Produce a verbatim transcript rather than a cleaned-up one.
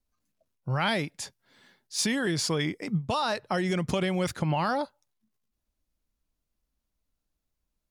Right. Seriously. But are you going to put him with Kamara?